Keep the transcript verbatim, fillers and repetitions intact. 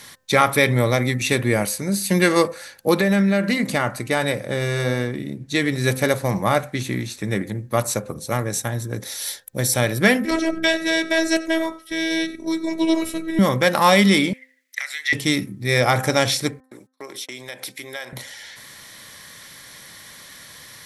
Cevap vermiyorlar gibi bir şey duyarsınız. Şimdi bu o dönemler değil ki artık. Yani e, cebinizde telefon var, bir şey işte ne bileyim WhatsApp'ınız var vesaire vesaire. Ben bir hocam benze, benzetmeme e, uygun bulur musun bilmiyorum. Ben aileyim. Az önceki e, arkadaşlık şeyinden tipinden